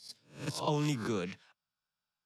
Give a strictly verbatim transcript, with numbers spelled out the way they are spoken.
It's only good.